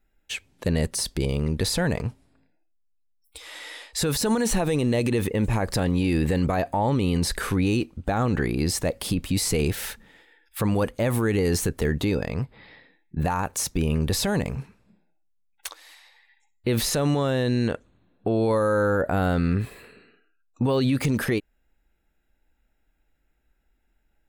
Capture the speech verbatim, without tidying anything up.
than it's being discerning. So if someone is having a negative impact on you, then by all means create boundaries that keep you safe from whatever it is that they're doing. That's being discerning. If someone or, um, well, you can create